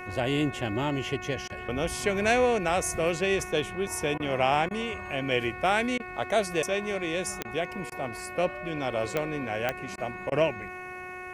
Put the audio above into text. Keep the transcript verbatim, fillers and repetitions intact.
zajęcia, mamy się cieszyć. No, ściągnęło nas to, że jesteśmy seniorami, emerytami, a każdy senior jest w jakimś tam stopniu narażony na jakieś tam choroby.